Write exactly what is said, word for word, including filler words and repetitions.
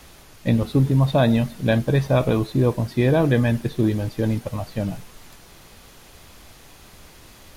En los últimos años, la empresa ha reducido considerablemente su dimensión internacional.